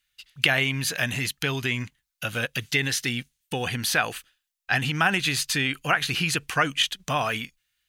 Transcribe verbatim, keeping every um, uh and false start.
games and his building of a, a dynasty for himself. And he manages to, or actually he's approached by